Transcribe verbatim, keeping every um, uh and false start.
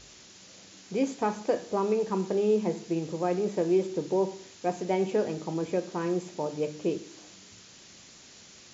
This trusted plumbing company has been providing service to both residential and commercial clients for decades.